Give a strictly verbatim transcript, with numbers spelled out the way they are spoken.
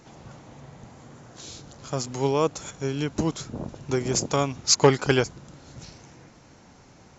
хасбулат лилипут дагестан сколько лет